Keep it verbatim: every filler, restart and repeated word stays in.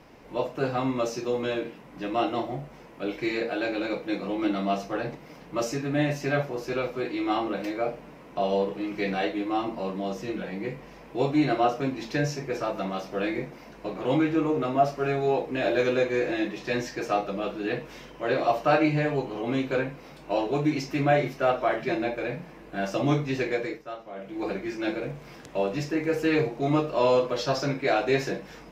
वक्त हम मस्जिदों में जमा न हों बल्कि अलग अलग अपने घरों में नमाज पढ़ें। मस्जिद में सिर्फ और सिर्फ इमाम रहेगा और इनके नाइब इमाम और मौज़िन रहेंगे, वो भी नमाज में डिस्टेंस के साथ नमाज पढ़ेंगे। और घरों में जो लोग नमाज पढ़े वो अपने अलग अलग डिस्टेंस के साथ नमाज पढ़े। अफ्तारी है वो घरों में ही करें और वो भी इज्तिमाई इफ्तार पार्टियां न करें, सामूहिक जिसे कहते हैं इफ्तार पार्टी वो हरगिज न करें। और जिस तरीके से हुकूमत और प्रशासन के आदेश हैं